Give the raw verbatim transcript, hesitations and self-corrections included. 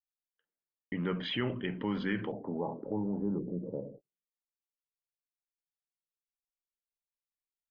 Une option est posée pour pouvoir prolonger le contrat.